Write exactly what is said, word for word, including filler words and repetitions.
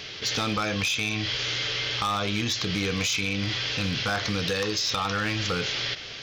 It's done by a machine. I uh, used to be a machine in back in the days, soldering, but